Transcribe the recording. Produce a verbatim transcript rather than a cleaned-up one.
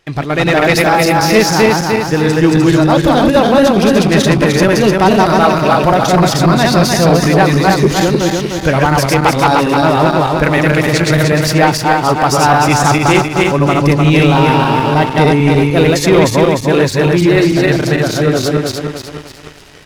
En parlarem de les llums. Algunes coses més simples, que és el pal de la pròxima setmana, això s'obrirà les inscripcions, però abans que parlar del Nadal, permetem que fes referència al passat dissabte, on vam tenir l'acte d'elecció de les illes i les